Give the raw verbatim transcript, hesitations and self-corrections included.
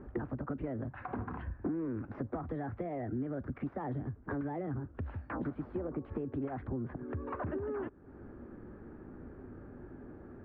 La photocopieuse. Hum, ce porte-jartel, mais votre cuissage, en valeur. Je suis sûr que tu t'es épilé la schtroumpf.